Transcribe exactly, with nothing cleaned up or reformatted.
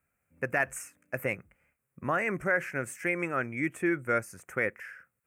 But that's a thing. My impression of streaming on YouTube versus Twitch.